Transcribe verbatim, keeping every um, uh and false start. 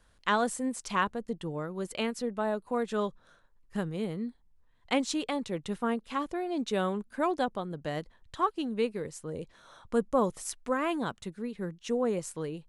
Allison's tap at the door was answered by a cordial, "Come in," and she entered to find Catherine and Joan curled up on the bed, talking vigorously, but both sprang up to greet her joyously.